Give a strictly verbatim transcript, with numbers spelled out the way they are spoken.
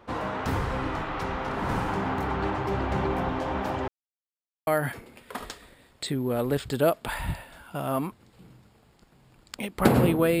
To uh, lift it up. Um, it probably weighs